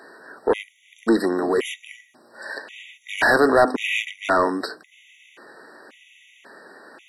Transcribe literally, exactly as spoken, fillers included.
or leaving the weight. I haven't wrapped my around